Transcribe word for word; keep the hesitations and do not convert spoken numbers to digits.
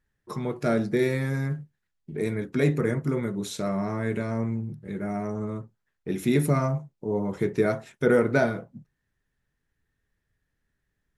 como tal de, de- en el Play, por ejemplo, me gustaba, era, era el FIFA o G T A, pero verdad,